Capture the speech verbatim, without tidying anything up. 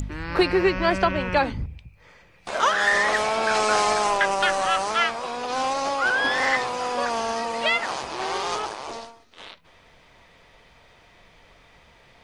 Quick, quick, quick, no stopping, go.